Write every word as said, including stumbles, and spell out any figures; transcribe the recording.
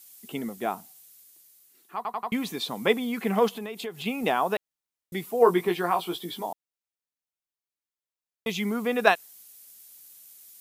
the kingdom of God. How, how, how use this home? Maybe you can host an H F G now that before because your house was too small. As you move into that